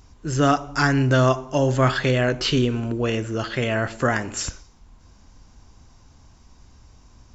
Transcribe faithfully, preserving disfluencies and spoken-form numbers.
The under over here team with the here friends.